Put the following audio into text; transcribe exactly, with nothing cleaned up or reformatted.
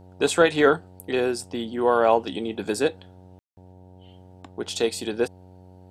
This right here is the U R L that you need to visit, which takes you to this.